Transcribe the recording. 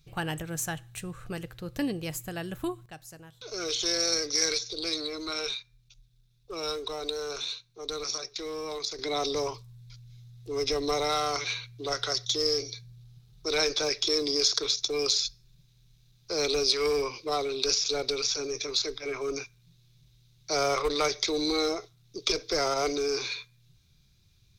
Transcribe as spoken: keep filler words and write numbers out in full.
እንኳን አደረሳችሁ መልእክቶትን እንዲያስተላልፉ ጋብዘናል። እሺ ገርስትልኝ እንኳን አደረሳችሁ አመሰግናለሁ። መጀመሪያ ላካችን መድኃኒታችን ኢየሱስ ክርስቶስ ለዚሁ በዓል ደስ ስላደረሰን የተመሰገነ ይሁን። ሁላችሁም ኢትዮጵያውያን